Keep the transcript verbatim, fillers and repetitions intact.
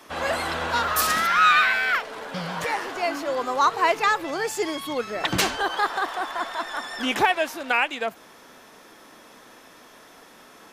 见识见识我们王牌家族的心理素质。你看的是哪里的？